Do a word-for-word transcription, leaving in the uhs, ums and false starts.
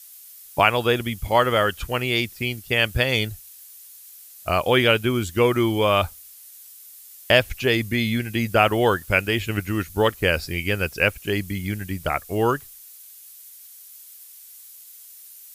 Final day to be part of our twenty eighteen campaign. Uh, all you got to do is go to uh, F J B unity dot org, Foundation for Jewish Broadcasting. Again, that's F J B unity dot org.